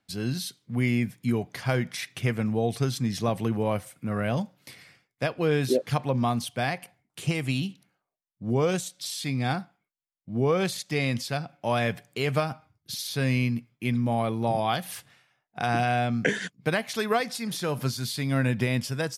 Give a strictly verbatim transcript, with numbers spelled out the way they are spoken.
with your coach, Kevin Walters, and his lovely wife, Narelle. That was yep. a couple of months back. Kevy, worst singer, worst dancer I have ever seen in my life, um, but actually rates himself as a singer and a dancer. That's